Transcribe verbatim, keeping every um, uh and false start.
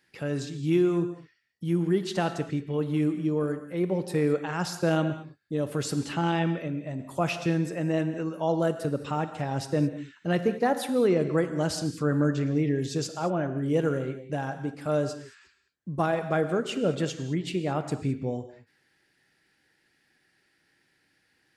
because you you reached out to people, you you were able to ask them, you know, for some time and, and questions, and then it all led to the podcast. And, and I think that's really a great lesson for emerging leaders. Just, I want to reiterate that, because by, by virtue of just reaching out to people